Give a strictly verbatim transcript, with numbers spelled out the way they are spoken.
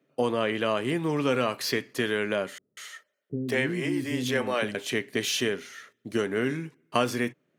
ona ilahi nurları aksettirirler. Tevhid-i cemal gerçekleşir. Gönül, Hazreti